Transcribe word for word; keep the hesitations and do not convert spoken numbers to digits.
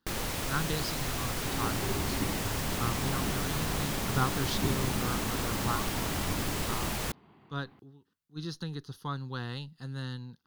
And I'm basing it on photography. Um, we don't know anything about their skills or, or their platform. Um, but w- we just think it's a fun way. And then